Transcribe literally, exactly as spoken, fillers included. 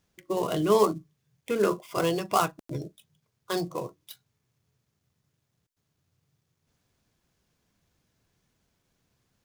go alone to look for an apartment, unquote.